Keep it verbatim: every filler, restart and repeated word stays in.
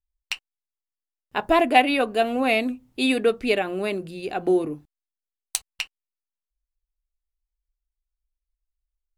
Apar gariyo gang'wen iyudo piero ang'wen gi aboro.